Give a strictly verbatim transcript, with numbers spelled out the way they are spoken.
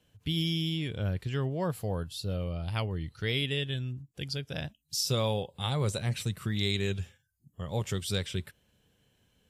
be, because uh, you're a Warforged, so uh, how were you created and things like that? So I was actually created, or Ultros was actually